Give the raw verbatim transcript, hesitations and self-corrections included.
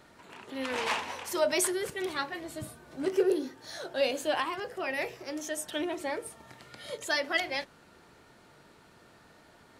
So what basically is going to happen is this, look at me. Okay, so I have a quarter and it says twenty-five cents. So I put it in.